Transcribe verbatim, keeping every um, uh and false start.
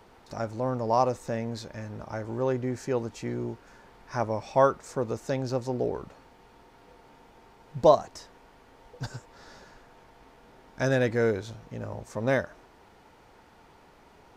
I've learned a lot of things, and I really do feel that you have a heart for the things of the Lord. But, and then it goes, you know, from there.